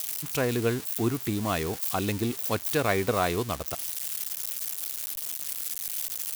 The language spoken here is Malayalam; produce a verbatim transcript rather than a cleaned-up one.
ട്രയലുകൾ ഒരു ടീമായോ അല്ലെങ്കിൽ ഒറ്റ റൈഡറായോ നടത്താം.